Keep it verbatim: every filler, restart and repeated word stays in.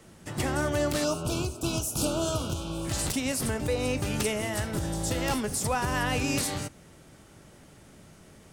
Carmen will beat this tune. Just kiss me, baby, and tell me twice.